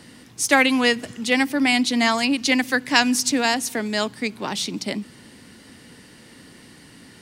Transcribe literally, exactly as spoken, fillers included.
starting with Jennifer Manginelli. Jennifer comes to us from Mill Creek, Washington.